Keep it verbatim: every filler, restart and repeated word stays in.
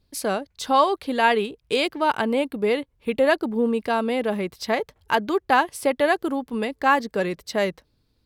सँ छओ खिलाड़ी एक वा अनेक बेर हिटरक भूमिकामे रहैत छथि आ दूटा सेटरक रूपमे काज करैत छथि।